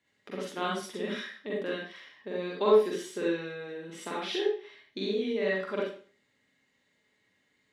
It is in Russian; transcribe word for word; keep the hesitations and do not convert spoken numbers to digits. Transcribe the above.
пространстве. Это э, офис э, Саши и э, квартира